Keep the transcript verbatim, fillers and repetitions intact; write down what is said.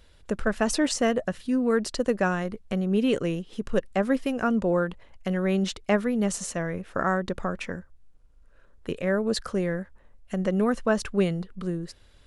The professor said a few words to the guide, and immediately he put everything on board and arranged every necessary for our departure. The air was clear, and the northwest wind blew